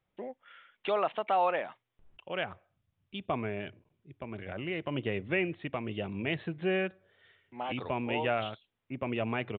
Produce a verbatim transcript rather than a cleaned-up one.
και όλα αυτά τα ωραία. Ωραία. Είπαμε, είπαμε εργαλεία, είπαμε για events, είπαμε για Messenger, είπαμε για, είπαμε για micro